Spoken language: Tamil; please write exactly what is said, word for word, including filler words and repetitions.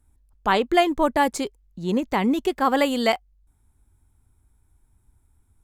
பைப் லைன் போட்டாச்சு, இனி தண்ணிக்கு கவலை இல்ல.